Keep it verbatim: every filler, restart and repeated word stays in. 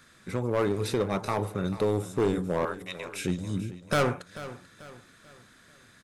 女生会玩游戏的话，大部分人都会玩《月影之翼》，但